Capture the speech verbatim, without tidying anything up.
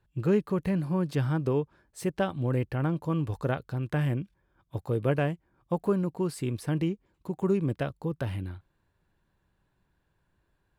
ᱜᱟᱹᱭ ᱠᱚᱴᱷᱮᱱ ᱦᱚᱸ ᱡᱟᱦᱟᱸ ᱫᱚ ᱥᱮᱛᱟᱜ ᱢᱚᱲᱮ ᱴᱟᱲᱟᱝ ᱠᱷᱚᱱ ᱵᱷᱚᱸᱠᱨᱟᱜ ᱠᱟᱱ ᱛᱟᱦᱮᱱ ᱚᱠᱚᱭ ᱵᱟᱰᱟᱭ ᱚᱠᱚᱭ ᱱᱩᱠᱩ ᱥᱤᱢ ᱥᱟᱺᱰᱤ ᱠᱩᱠᱩᱲᱩᱭ ᱢᱮᱛᱟᱜ ᱠᱚ ᱛᱟᱦᱮᱱᱟ ᱾